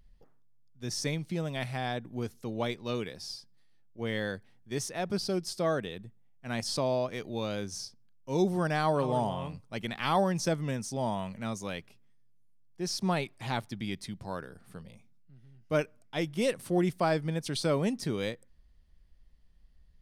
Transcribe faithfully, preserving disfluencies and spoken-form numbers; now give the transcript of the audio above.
the same feeling I had with The White Lotus, where this episode started and I saw it was over an hour, hour long, long, like an hour and seven minutes long, and I was like, this might have to be a two-parter for me. Mm-hmm. But I get forty-five minutes or so into it,